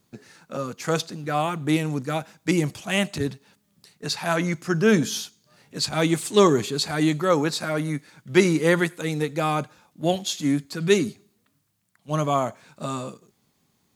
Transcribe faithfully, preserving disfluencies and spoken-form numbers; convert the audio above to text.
uh, trusting God, being with God, being planted is how you produce. It's how you flourish. It's how you grow. It's how you be everything that God wants you to be. One of our uh,